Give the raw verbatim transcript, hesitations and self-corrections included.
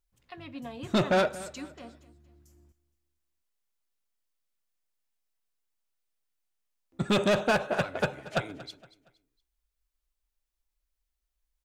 I may be naive, but I'm not stupid. I'm making changes.